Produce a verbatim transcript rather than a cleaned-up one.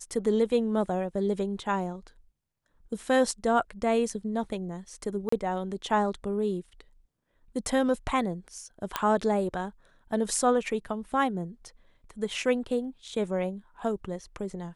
to the living mother of a living child, the first dark days of nothingness to the widow and the child bereaved, the term of penance, of hard labour, and of solitary confinement to the shrinking, shivering, hopeless prisoner.